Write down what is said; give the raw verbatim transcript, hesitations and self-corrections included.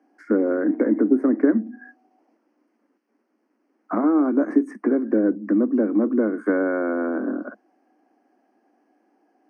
فانت انت مثلا كام؟ اه لا ست ست آلاف ده ده مبلغ مبلغ آه